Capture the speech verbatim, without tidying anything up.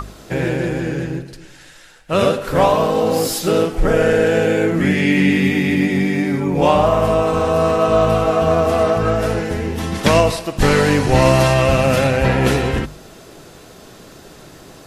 Across the prairie wide, across the prairie wide.